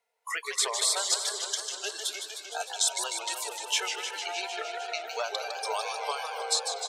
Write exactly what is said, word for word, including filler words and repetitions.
Crickets are sensitive to humidity and display different chirping behavior in wet and dry environments.